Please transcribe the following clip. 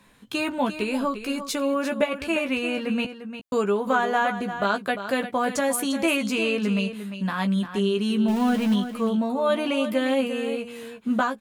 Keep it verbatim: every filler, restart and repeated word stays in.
के मोटे होके चोर बैठे रेल में, चोरों वाला डिब्बा कटकर पहुंचा सीधे जेल में। नानी तेरी मोरनी को मोर ले गए, बाकी